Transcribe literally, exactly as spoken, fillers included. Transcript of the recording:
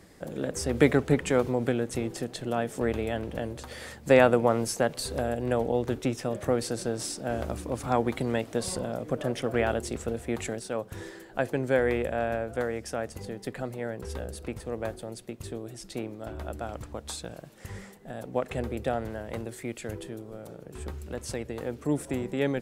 uh, let's say, bigger picture of mobility to, to life, really, and, and they are the ones that uh, know all the detailed processes uh, of, of how we can make this uh, potential reality for the future. So I've been very, uh, very excited to, to come here and uh, speak to Roberto and speak to his team uh, about what, uh, uh, what can be done uh, in the future to, uh, to, let's say, the, improve the, the image